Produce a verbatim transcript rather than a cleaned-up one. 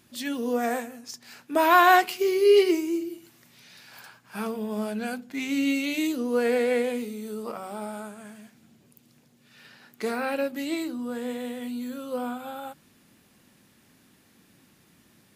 You as my king, I wanna be where you are. Gotta be where you are.